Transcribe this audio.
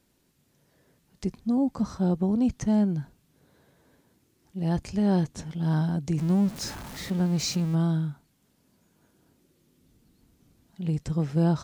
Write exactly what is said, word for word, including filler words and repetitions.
תיתנו ככה, בואו ניתן לאט לאט לעדינות של הנשימה להתרווח